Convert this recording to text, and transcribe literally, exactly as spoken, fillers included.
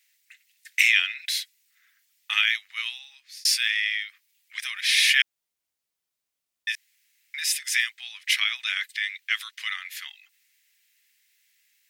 And I will say, without a shadow, it's the best example of child acting ever put on film.